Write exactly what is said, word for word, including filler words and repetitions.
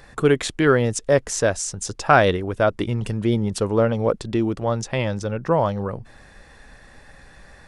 could experience excess and satiety without the inconvenience of learning what to do with one's hands in a drawing room.